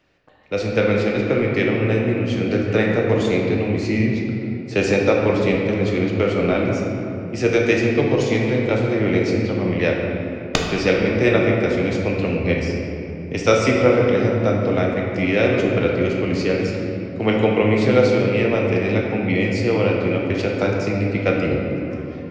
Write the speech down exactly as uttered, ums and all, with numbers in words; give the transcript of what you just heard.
Las intervenciones permitieron una disminución del treinta por ciento en homicidios, sesenta por ciento en lesiones personales y setenta y cinco por ciento en casos de violencia intrafamiliar, especialmente en afectaciones contra mujeres. Estas cifras reflejan tanto la efectividad de los operativos policiales como el compromiso de la ciudadanía de mantener la convivencia durante una fecha tan significativa.